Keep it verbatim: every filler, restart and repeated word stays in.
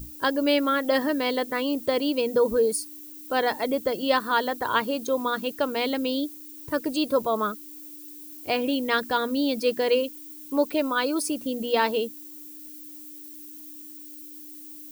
अॻु में मां ॾह मैल ताईं तरी वेंदो हुयुसि, पर अॼु त इहा हालत आहे जो मां हिक मैल में ई थकिजी थो पवां। अहिड़ी नाकामीअ जे करे मूंखे मायूसी थींदी आहे।